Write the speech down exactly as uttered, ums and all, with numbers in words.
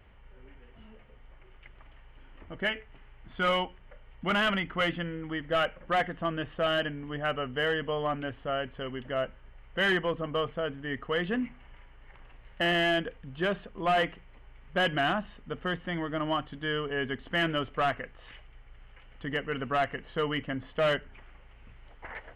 Okay, so when I have an equation, we've got brackets on this side and we have a variable on this side, so we've got variables on both sides of the equation. And just like BEDMAS, the first thing we're going to want to do is expand those brackets to get rid of the brackets so we can start